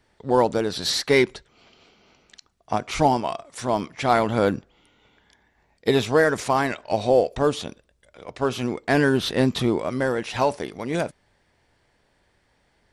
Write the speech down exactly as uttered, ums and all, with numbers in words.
world that has escaped uh, trauma from childhood, it is rare to find a whole person, a person who enters into a marriage healthy. When you have